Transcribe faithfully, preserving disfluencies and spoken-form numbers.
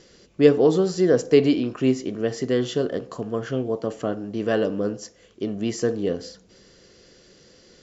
We have also seen a steady increase in residential and commercial waterfront developments in recent years.